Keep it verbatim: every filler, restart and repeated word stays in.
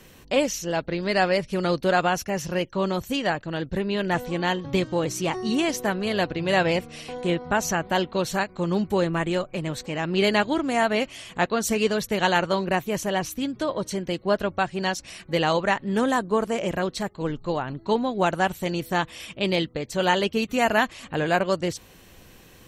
Es la primera vez que una autora vasca es reconocida con el Premio Nacional de Poesía y es también la primera vez que pasa tal cosa con un poemario en euskera. Miren Agurmeabe ha conseguido este galardón gracias a las ciento ochenta y cuatro páginas de la obra Nola Gorde Errautsa Kolkoan, cómo guardar ceniza en el pecho. La lekeitiarra, a lo largo de